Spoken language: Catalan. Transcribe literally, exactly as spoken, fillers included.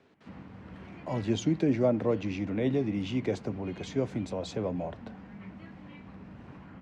El jesuïta Joan Roig i Gironella dirigí aquesta publicació fins a la seva mort.